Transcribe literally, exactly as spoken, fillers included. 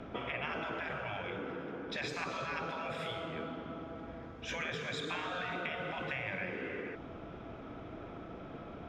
è nato per noi, ci è stato dato un figlio, sulle sue spalle è il potere.